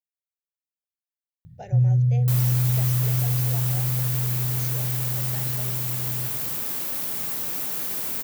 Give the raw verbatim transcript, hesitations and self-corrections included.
Però amb el temps, després de la seva mort, la Inquisició el va esdevenir.